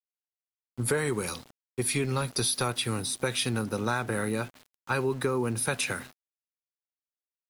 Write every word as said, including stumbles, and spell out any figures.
Very well. If you'd like to start your inspection of the lab area, I will go and fetch her.